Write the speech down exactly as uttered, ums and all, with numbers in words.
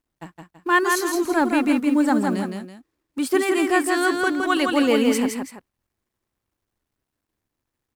मानो सुबुंफोरा बे बेलखौ मोजां मोनो बिसोरनि देंखोआ जोबोद गले गले रिंसार